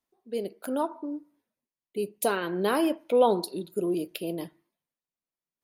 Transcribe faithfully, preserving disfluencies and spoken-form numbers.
Binne knoppen dy't ta in nije plant útgroeie kinne.